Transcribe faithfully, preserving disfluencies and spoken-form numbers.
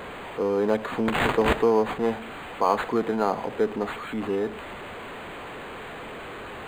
Jinak funkce tohoto vlastně pásku je teda opět na suchý zid.